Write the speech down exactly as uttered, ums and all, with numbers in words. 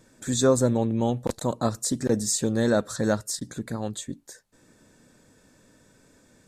Plusieurs amendements portant articles additionnels après l'article quarante-huit.